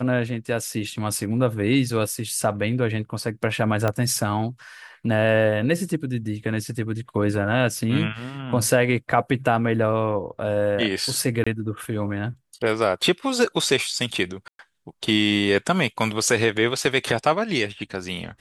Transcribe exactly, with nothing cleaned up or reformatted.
quando a gente assiste uma segunda vez ou assiste sabendo, a gente consegue prestar mais atenção, né, nesse tipo de dica, nesse tipo de coisa, né? Assim, Hum, consegue captar melhor, é, o isso, segredo do filme, né? exato. Tipo o, ze- o Sexto Sentido, o que é também, quando você revê, você vê que já tava ali as dicasinhas.